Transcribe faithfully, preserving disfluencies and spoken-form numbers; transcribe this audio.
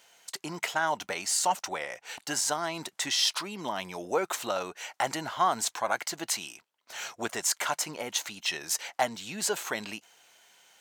in cloud-based software designed to streamline your workflow and enhance productivity. With its cutting-edge features and user-friendly